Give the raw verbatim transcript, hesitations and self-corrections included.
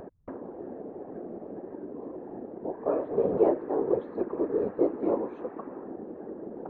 Упражнения для мышц грудных для девушек.